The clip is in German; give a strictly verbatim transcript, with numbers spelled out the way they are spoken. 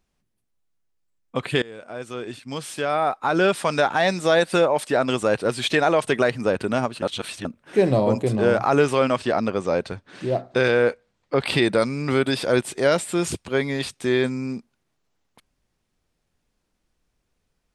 Okay, also ich muss ja alle von der einen Seite auf die andere Seite. Also sie stehen alle auf der gleichen Seite, ne? Habe ich gerade verstanden. Genau, Und äh, genau. alle sollen auf die andere Seite. Ja. Äh, okay, dann würde ich als erstes bringe ich den